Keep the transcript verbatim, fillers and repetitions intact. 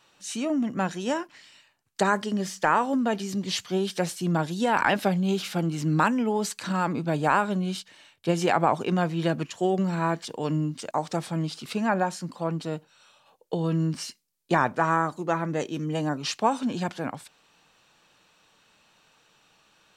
Beziehung mit Maria. Da ging es darum bei diesem Gespräch, dass die Maria einfach nicht von diesem Mann loskam, über Jahre nicht, der sie aber auch immer wieder betrogen hat und auch davon nicht die Finger lassen konnte. Und ja, darüber haben wir eben länger gesprochen. Ich habe dann auch